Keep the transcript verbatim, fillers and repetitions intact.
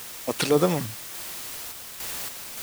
Hatırladın mı?